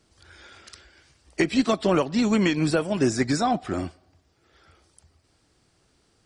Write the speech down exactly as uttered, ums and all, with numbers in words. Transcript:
Et puis quand on leur dit, oui, mais nous avons des exemples,